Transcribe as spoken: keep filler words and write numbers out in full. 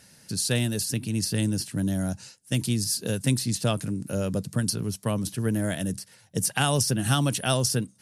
is saying this, thinking he's saying this to Rhaenyra, think he's uh, thinks he's talking uh, about the prince that was promised to Rhaenyra, and it's it's Alicent and how much Alicent